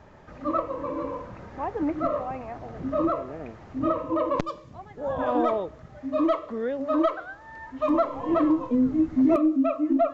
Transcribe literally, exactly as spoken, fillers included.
Why is the Mickey flying out? I don't know. Oh my god! Whoa! Gorilla!